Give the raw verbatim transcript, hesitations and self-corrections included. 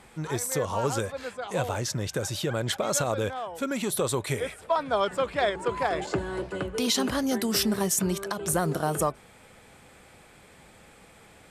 ist zu Hause. Er weiß nicht, dass ich hier meinen Spaß habe. Für mich ist das okay. Die Champagnerduschen reißen nicht ab, Sandra sorgt